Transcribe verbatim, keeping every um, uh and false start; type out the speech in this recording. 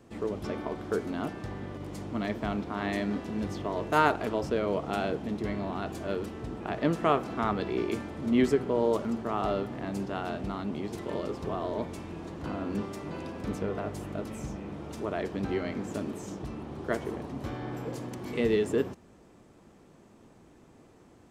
for a website called Curtain Up when I found time amidst all of that. I've also uh, been doing a lot of uh, improv comedy, musical improv and uh, non-musical as well. Um, and so that's, that's what I've been doing since graduating. It is it.